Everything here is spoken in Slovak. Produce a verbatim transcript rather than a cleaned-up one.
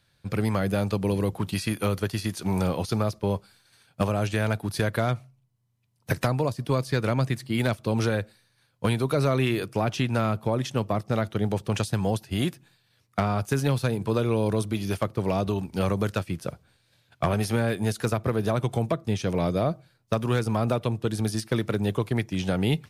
Prvý Majdan to bolo v roku dvetisícosemnásť po vražde Jana Kuciaka. Tak tam bola situácia dramaticky iná v tom, že oni dokázali tlačiť na koaličného partnera, ktorým bol v tom čase Most Híd, a cez neho sa im podarilo rozbiť de facto vládu Roberta Fica. Ale my sme dneska za prvé ďaleko kompaktnejšia vláda, za druhé s mandátom, ktorý sme získali pred niekoľkými týždňami,